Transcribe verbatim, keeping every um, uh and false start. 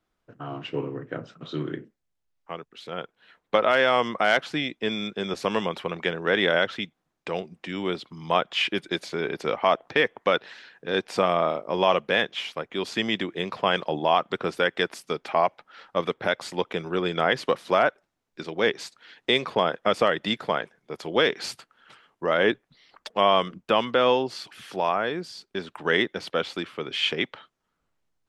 uh, shoulder workouts. Absolutely. one hundred percent. But I um I actually in in the summer months when I'm getting ready, I actually don't do as much. It's it's a it's a hot pick, but it's uh a lot of bench. Like you'll see me do incline a lot because that gets the top of the pecs looking really nice, but flat is a waste. Incline, uh, sorry, decline, that's a waste, right? Um, dumbbells, flies is great, especially for the shape.